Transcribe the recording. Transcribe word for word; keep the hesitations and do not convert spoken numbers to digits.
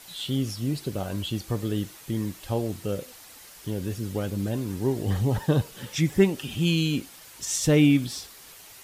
she's used to that, and she's probably been told that, you know, this is where the men rule. Do you think he saves